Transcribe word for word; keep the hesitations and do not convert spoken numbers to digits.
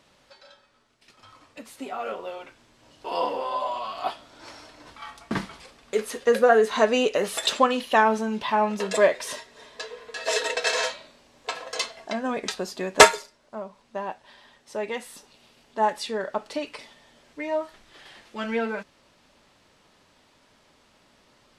It's the auto load. Oh. It's about as heavy as twenty thousand pounds of bricks. I don't know what you're supposed to do with this. Oh, that. So I guess that's your uptake reel. One reel goes.